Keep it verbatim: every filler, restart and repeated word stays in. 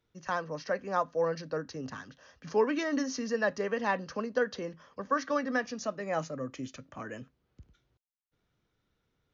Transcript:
times while striking out four hundred thirteen times. Before we get into the season that David had in twenty thirteen, we're first going to mention something else that Ortiz took part in.